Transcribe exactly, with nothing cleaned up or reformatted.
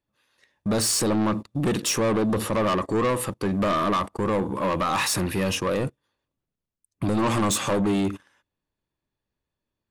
بس لما كبرت شوية بقيت بتفرج على كورة، فابتديت بقى ألعب كورة وأبقى أحسن فيها شوية. بنروح أنا وصحابي